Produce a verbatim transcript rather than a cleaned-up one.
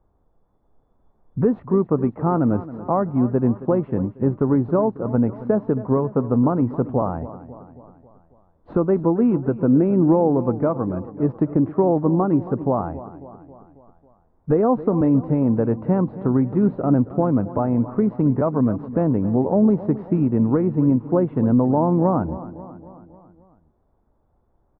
This group of economists argue that inflation is the result of an excessive growth of the money supply. So they believe that the main role of a government is to control the money supply. They also maintain that attempts to reduce unemployment by increasing government spending will only succeed in raising inflation in the long run.